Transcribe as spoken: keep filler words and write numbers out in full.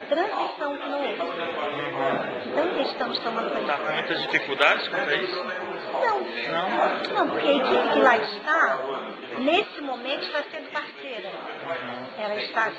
transição que não houve. Então, estamos tomando conta. Está com muitas dificuldades quanto a isso? Não. Não? Não, porque a equipe que lá está, nesse momento, está sendo parceira. Ela está